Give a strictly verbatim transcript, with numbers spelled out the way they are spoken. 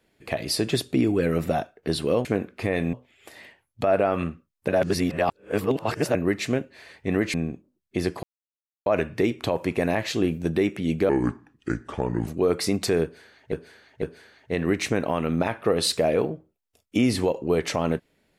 Okay, so just be aware of that as well. Can, but um, but enrichment, enrichment is a quite a deep topic, and actually, the deeper you go, it kind of works into enrichment on a macro scale. Is what we're trying to